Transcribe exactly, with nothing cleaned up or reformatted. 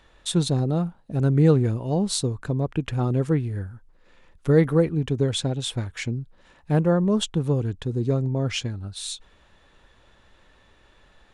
Susanna and Amelia also come up to town every year, very greatly to their satisfaction, and are most devoted to the young Marchioness.